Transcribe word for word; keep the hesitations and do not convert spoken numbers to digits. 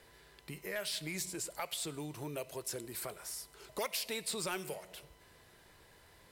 die er schließt, ist absolut hundertprozentig Verlass. Gott steht zu seinem Wort.